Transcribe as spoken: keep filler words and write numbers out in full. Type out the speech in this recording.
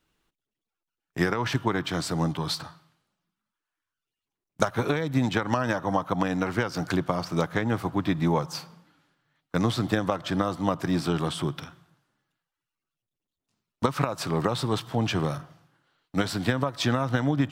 E rău și cu recensământul ăsta. Dacă ăia din Germania, acum că mă enervează în clipa asta, dacă ei ne-au făcut idioți, că nu suntem vaccinați numai treizeci la sută. Bă, fraților, vreau să vă spun ceva. Noi suntem vaccinați mai mult de